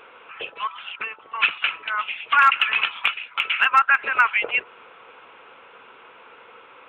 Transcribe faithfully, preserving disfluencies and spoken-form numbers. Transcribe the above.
Todos bêbados ficando pra frente, levanta-se na avenida.